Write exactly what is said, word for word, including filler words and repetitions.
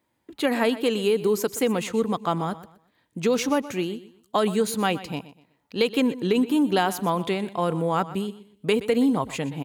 چڑھائی کے لیے دو سب سے مشہور مقامات جوشوا ٹری اور یوسمائٹ ہیں، لیکن لکنگ گلاس ماؤنٹین اور موآب بھی بہترین آپشن ہیں۔